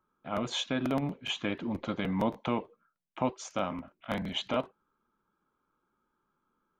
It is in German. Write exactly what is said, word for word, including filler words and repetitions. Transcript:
Die Ausstellung steht unter dem Motto „Potsdam, eine Stadt.